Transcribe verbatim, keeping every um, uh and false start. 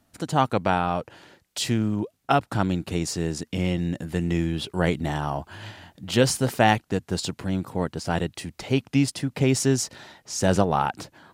To talk about two upcoming cases in the news right now. Just the fact that the Supreme Court decided to take these two cases says a lot.